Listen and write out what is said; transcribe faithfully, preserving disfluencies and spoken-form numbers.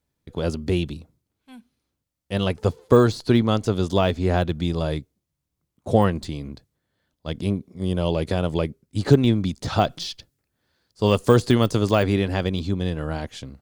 like, as a baby. Hmm. And like the first three months of his life, he had to be like quarantined. Like, in, you know, like kind of like he couldn't even be touched. So the first three months of his life, he didn't have any human interaction.